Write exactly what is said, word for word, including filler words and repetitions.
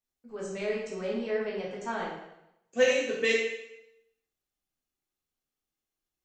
Was married to Amy Irving at the time. Playing the bit